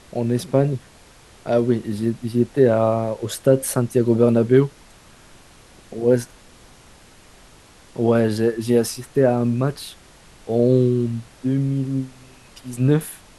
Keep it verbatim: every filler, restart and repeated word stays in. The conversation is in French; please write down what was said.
En Espagne. Ah oui, j'y j'y étais à, au stade Santiago Bernabéu. Ouais, c- ouais, j'ai j'ai assisté à un match en deux mille dix-neuf.